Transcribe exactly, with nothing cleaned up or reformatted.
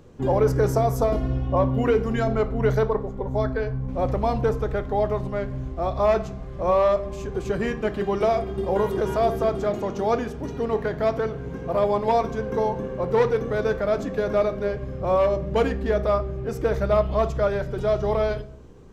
और इसके साथ साथ पूरे दुनिया में पूरे खैबर पख्तूनख्वा के तमाम डिस्ट्रिक्ट हेडक्वार्टर्स में आज शहीद नकीमुल्लाह और उसके साथ साथ चार सौ चौवालीस पुश्तूनों के कातिल रावनवार जिनको दो दिन पहले कराची की अदालत ने बरी किया था, इसके खिलाफ आज का ये एहतजाज हो रहा है।